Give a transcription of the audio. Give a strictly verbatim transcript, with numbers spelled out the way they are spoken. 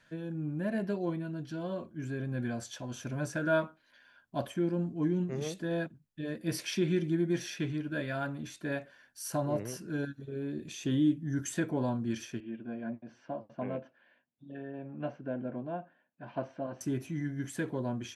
Eee, nerede oynanacağı üzerine biraz çalışır. Mesela, atıyorum oyun, Hı hı. işte, eee, Eskişehir gibi bir şehirde, yani, işte, Hı sanat, hı. eee, şeyi yüksek olan bir şehirde, yani, sa Evet. sanat, eee, nasıl derler ona, hassasiyeti yü yüksek olan bir